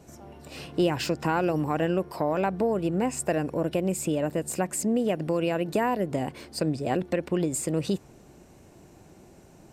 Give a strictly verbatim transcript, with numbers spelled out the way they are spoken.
I Ashutalom har den lokala borgmästaren organiserat ett slags medborgargarde som hjälper polisen att hitta